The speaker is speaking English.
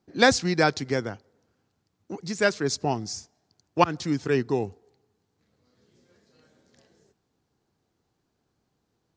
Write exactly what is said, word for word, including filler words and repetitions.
Let's read that together. Jesus responds. One, two, three, go.